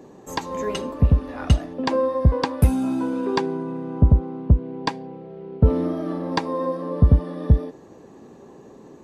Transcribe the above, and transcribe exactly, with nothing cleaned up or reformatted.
Dream Queen palette.